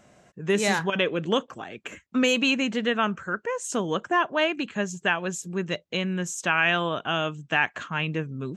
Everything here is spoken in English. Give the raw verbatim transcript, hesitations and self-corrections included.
this yeah. is what it would look like. Maybe they did it on purpose to look that way because that was within the style of that kind of movie.